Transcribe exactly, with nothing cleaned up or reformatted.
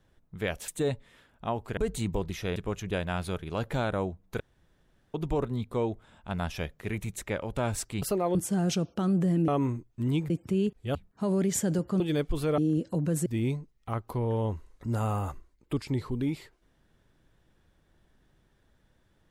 Viac ste a okrem Betty Bodyše počuť aj názory lekárov, odborníkov a naše kritické otázky. Sa na vonca až o pandémii. Tam nikdy. Ja. Hovorí sa dokonca ľudí nepozerá obezity ako na tučných chudých.